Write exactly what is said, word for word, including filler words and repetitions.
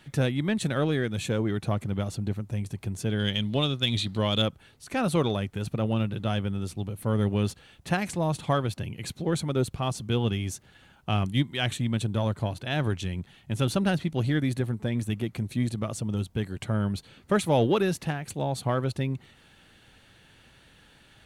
Uh, you mentioned earlier in the show we were talking about some different things to consider, and one of the things you brought up, it's kind of sort of like this, but I wanted to dive into this a little bit further, was tax loss harvesting. Explore some of those possibilities. Um, you actually you mentioned dollar cost averaging, and so sometimes people hear these different things, they get confused about some of those bigger terms. First of all, what is tax loss harvesting?